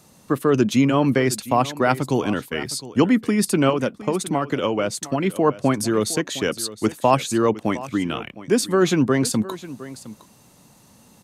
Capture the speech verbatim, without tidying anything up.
Prefer the genome-based Phosh graphical interface, you'll be pleased to know that post-market O S twenty-four point oh six ships with Phosh zero point three nine. This version brings some